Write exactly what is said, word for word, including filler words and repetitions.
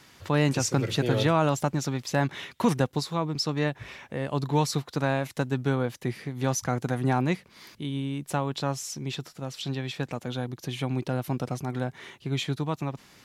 pojęcia, skąd mi się to wzięło, ale ostatnio sobie pisałem, kurde, posłuchałbym sobie odgłosów, które wtedy były w tych wioskach drewnianych i cały czas mi się to teraz wszędzie wyświetla, także jakby ktoś wziął mój telefon teraz nagle jakiegoś YouTube'a, to naprawdę